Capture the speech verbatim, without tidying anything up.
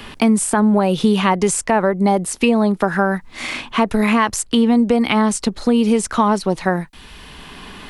In some way he had discovered Ned's feeling for her, had perhaps even been asked to plead his cause with her.